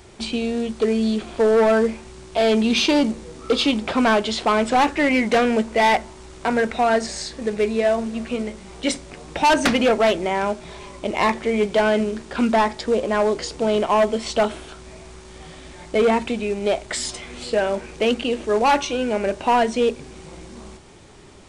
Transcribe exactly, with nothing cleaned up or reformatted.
two, three, four, and you should it should come out just fine. So after you're done with that, I'm gonna pause the video. You can just pause the video right now, and after you're done, come back to it and I will explain all the stuff that you have to do next. So thank you for watching. I'm gonna pause it.